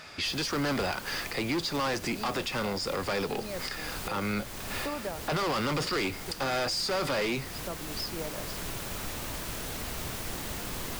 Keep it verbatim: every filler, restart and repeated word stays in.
So just remember that. Okay, utilize the other channels that are available. Um, another one, number three, uh, survey